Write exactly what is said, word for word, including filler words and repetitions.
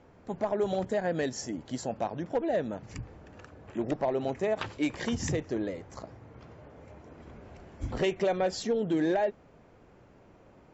parlementaires M L C qui s'emparent du problème. Le groupe parlementaire écrit cette lettre. Réclamation de la